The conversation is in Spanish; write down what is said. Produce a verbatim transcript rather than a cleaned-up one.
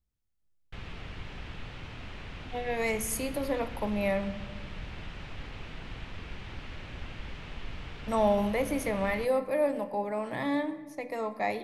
El bebecito se los comieron. No, hombre, sí se mareó, pero él no cobró nada, se quedó caído.